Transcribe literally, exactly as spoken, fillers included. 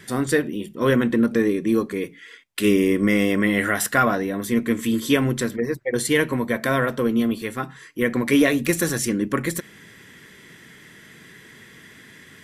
once y obviamente no te digo que, que me, me rascaba, digamos, sino que fingía muchas veces, pero sí era como que a cada rato venía mi jefa y era como que, ya, ¿y qué estás haciendo? ¿Y por qué estás